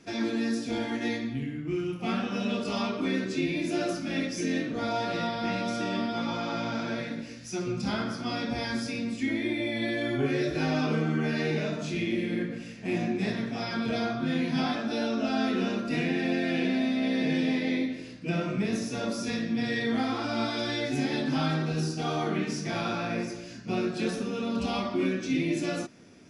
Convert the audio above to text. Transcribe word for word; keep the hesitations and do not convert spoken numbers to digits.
Heaven is turning. You will find a little talk with Jesus makes it right. It makes it right. Sometimes my path seems drear without a ray of cheer, and then I climb it up behind the light of day. The mists of sin may rise and hide the starry skies, but just a little talk with Jesus.